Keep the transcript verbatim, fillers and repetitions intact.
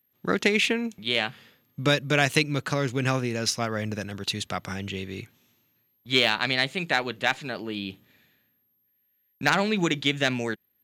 rotation. Yeah. But but I think McCullers, when healthy, does slide right into that number two spot behind J V. Yeah, I mean, I think that would definitely, not only would it give them more